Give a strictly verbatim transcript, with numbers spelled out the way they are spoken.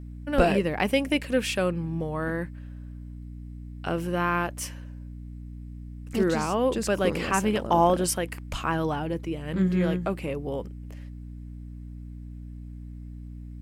I don't know but, either. I think they could have shown more of that throughout, just, just but like having it all bit. just like pile out at the end, mm-hmm. you're like, okay, well,